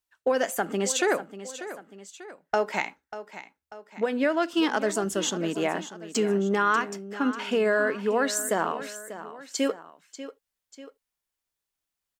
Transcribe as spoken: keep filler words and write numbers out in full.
or that something is true. Something is true. Something is true. Okay. Okay. Okay. When you're looking at others on social media, do not compare yourself to